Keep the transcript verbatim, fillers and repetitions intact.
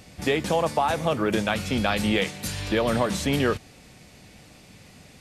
Daytona five hundred in nineteen ninety-eight. Dale Earnhardt Senior